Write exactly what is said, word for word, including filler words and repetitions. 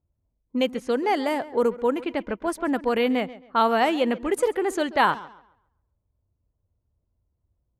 நேத்து சொன்னேன்ல ஒரு பொண்ணுகிட்ட ப்ரப்போஸ் பண்ண போறேன்னு, அவ என்ன பிடிச்சிருக்குன்னு சொல்லிட்டா.